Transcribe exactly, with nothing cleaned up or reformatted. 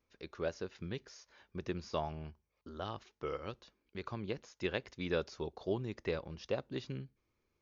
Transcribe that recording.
Aggressive Mix mit dem Song Lovebird. Wir kommen jetzt direkt wieder zur Chronik der Unsterblichen.